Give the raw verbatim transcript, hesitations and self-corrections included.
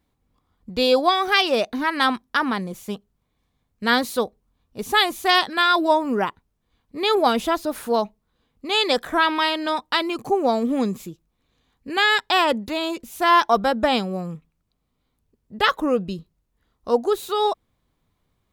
de wɔn ha yɛ hanam ama ne se. Nanso, ɛsiane sɛ na wɔn wura ne wɔn hwɛsofoɔ ne ne kraman no ani ku wɔn ho nti, na ɛɛden sɛ ɔbɛbɛn wɔn. Da koro bi, ogu so